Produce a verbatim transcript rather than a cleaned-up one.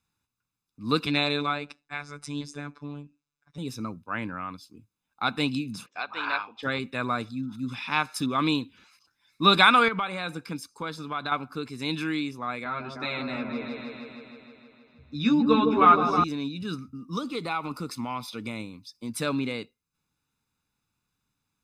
looking at it like as a team standpoint, I think it's a no-brainer, honestly. I think you I think wow. that's a trade that like you you have to. I mean, look, I know everybody has the questions about Dalvin Cook, his injuries, like I understand that, but you go throughout the season and you just look at Dalvin Cook's monster games and tell me that